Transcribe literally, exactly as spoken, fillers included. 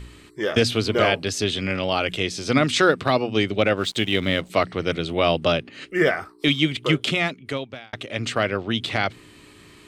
Yeah, this was a no. bad decision in a lot of cases. And I'm sure it probably, whatever studio may have fucked with it as well. But yeah, you but, you can't go back and try to recap